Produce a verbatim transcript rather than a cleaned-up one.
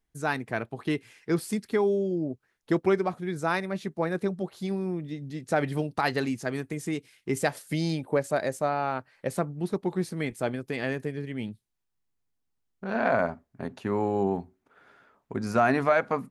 design, cara, porque eu sinto que eu, que eu pulei do barco do design, mas, tipo, ainda tem um pouquinho de, de, sabe, de vontade ali, sabe? Ainda tem esse, esse afinco, essa, essa, essa busca por conhecimento, sabe? Ainda tem, ainda tem dentro de mim. É, é que o, o design vai pra,